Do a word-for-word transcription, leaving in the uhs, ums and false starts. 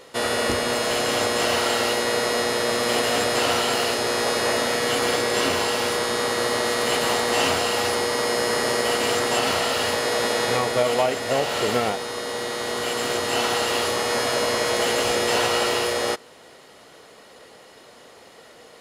If that light helps or not.